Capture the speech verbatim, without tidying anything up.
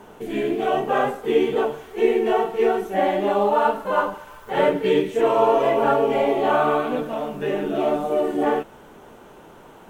Signor Bastido, il doppio seno affà, è il piccione candela, candela.